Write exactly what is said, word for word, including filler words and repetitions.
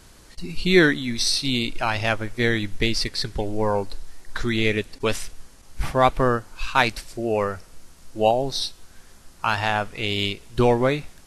Here you see I have a very basic simple world created with proper height for walls. I have a doorway